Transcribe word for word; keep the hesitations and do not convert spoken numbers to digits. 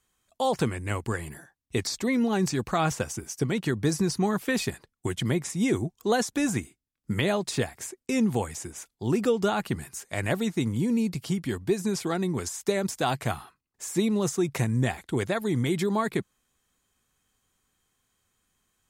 Ultimate no-brainer. It streamlines your processes to make your business more efficient, which makes you less busy. Mail checks, invoices, legal documents, and everything you need to keep your business running with Stamps dot com. Seamlessly connect with every major market.